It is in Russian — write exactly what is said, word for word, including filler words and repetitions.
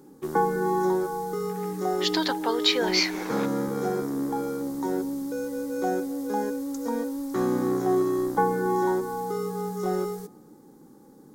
Что так получилось?